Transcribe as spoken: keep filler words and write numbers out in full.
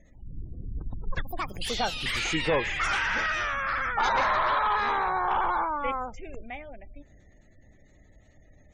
睡觉，睡觉。There's two, male and a female.